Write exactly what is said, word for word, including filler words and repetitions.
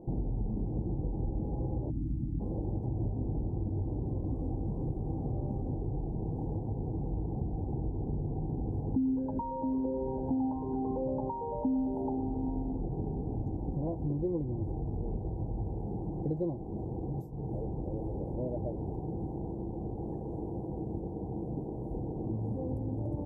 നിധി വിളിക്കണം എടുക്കണം